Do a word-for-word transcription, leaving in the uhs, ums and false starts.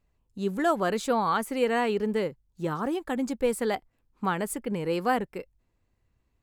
இவ்ளோ வருஷம் ஆசிரியரா இருந்து யாரையும் கடிஞ்சு பேசல, மனசுக்கு நிறைவா இருக்கு.